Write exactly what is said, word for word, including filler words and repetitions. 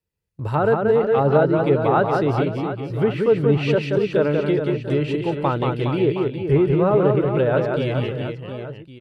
भारत ने आजादी के बाद से ही विश्व निशस्त्रीकरण के उद्देश्य को पाने के लिए भेदभाव रहित प्रयास किए हैं।